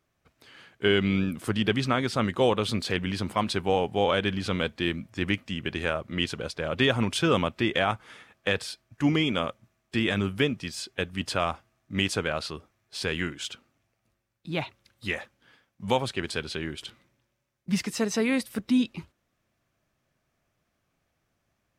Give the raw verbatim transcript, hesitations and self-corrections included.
Øhm, fordi da vi snakkede sammen i går, der sådan talte vi ligesom frem til, hvor, hvor er det ligesom, at det, det vigtige ved det her metaverse der. Og det, jeg har noteret mig, det er, at du mener, det er nødvendigt, at vi tager metaverset seriøst. Ja. Ja. Hvorfor skal vi tage det seriøst? Vi skal tage det seriøst, fordi